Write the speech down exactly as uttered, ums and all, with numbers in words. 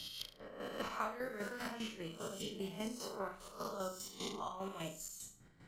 The Powder River country will be henceforth closed to all whites.